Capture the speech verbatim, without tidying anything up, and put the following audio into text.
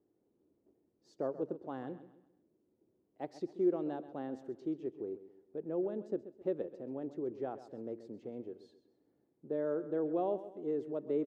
Start with a plan, execute on that plan strategically, but know when to pivot and when to adjust and make some changes. Their, their wealth is what they